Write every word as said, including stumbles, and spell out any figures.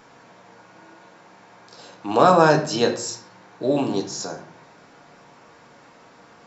молодец умница